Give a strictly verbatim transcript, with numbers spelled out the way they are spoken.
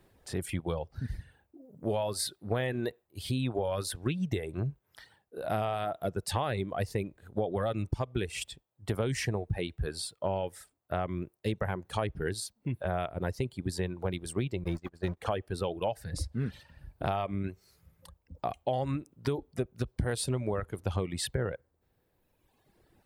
if you will, was when he was reading, uh, at the time, I think, what were unpublished devotional papers of um, Abraham Kuyper's, mm. uh, and I think he was in, when he was reading these, he was in Kuyper's old office, mm. um, uh, on the, the, the person and work of the Holy Spirit.